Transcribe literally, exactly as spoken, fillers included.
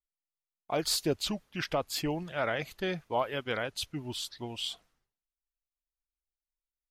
Als der Zug die Station erreichte, war er bereits bewusstlos.